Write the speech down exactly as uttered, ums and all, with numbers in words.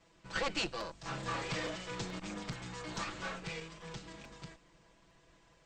Objetivo.